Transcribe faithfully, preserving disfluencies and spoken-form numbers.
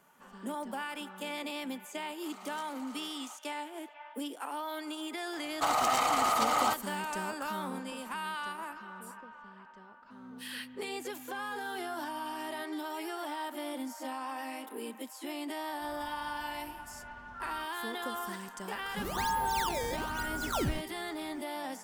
Nobody can imitate, don't be scared. We all need a little bit for the lonely heart. Need to follow your heart, I know you have it inside. Read between the lines, I know. Gotta follow the signs, it's written in the